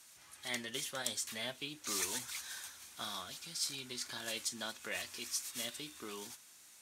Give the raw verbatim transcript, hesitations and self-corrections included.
And this one is navy blue. Uh, you can see this color, it's not black, it's navy blue.